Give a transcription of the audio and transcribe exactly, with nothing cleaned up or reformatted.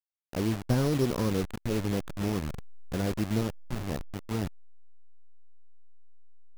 I was bound and honored to pay the next morning, and I did not perhaps regret.